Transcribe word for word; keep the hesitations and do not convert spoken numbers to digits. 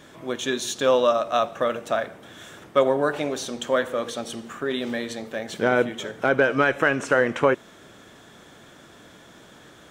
which is still a, a prototype. But we're working with some toy folks on some pretty amazing things for uh, the future. I bet my friend's starting toy